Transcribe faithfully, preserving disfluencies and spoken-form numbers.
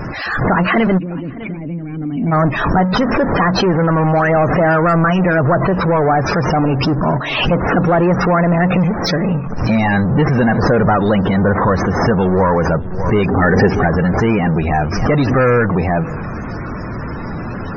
So I kind of enjoy just driving around on my own. But just the statues and the memorials, they're a reminder of what this war was for so many people. It's the bloodiest war in American history. And this is an episode about Lincoln, but of course the Civil War was a big part of his presidency, and we have Gettysburg, we have